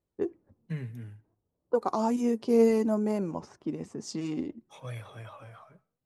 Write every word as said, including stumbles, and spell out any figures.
うんうん。とか、ああいう系の麺も好きですし。はいはいはいはい。